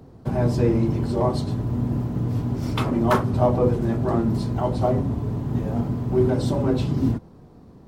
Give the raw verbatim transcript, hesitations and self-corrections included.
Has a exhaust coming off the top of it, and that runs outside. Yeah. We've got so much heat